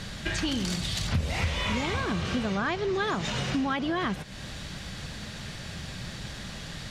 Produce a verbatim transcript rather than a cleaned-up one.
Team. Yeah, he's alive and well. Why do you ask?